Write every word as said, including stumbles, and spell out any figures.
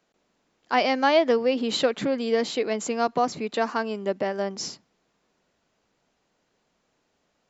I admire the way he showed true leadership when Singapore's future hung in the balance